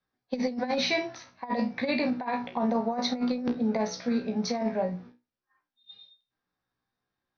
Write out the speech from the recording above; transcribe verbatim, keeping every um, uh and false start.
His inventions had a great impact on the watchmaking industry in general.